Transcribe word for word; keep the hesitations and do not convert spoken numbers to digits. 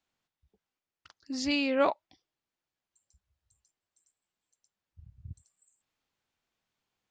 zero.